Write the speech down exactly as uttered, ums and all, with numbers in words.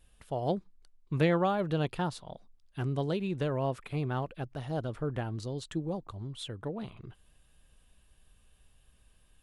Fall, they arrived in a castle, and the lady thereof came out at the head of her damsels to welcome Sir Gawain.